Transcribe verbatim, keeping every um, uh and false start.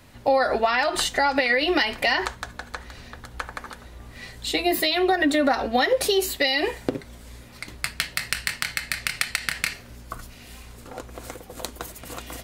or Wild Strawberry Mica. So you can see I'm going to do about one teaspoon.